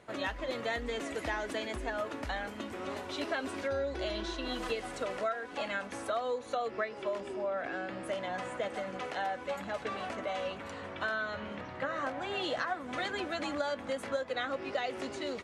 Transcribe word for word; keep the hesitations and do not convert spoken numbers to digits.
I couldn't have done this without Zaina's help. Um, she comes through and she gets to work, and I'm so, so grateful for um, Zaina stepping up and helping me today. Um, golly, I really, really love this look, and I hope you guys do too.